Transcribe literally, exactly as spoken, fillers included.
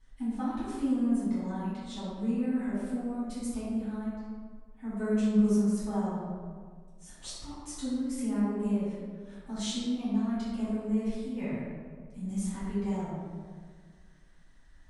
And vital feelings of delight shall rear her form to stately height, her virgin bosom swell. Such thoughts to Lucy I will give, while she and I together live here in this happy dell.